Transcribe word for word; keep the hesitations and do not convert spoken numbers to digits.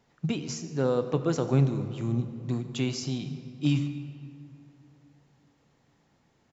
Beats the purpose of going to uni to J C if